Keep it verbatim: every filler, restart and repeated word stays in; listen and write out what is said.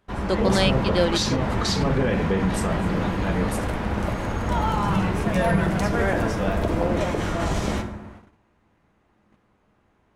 どこの駅で降りて？福島ぐらいで便利さになりますか？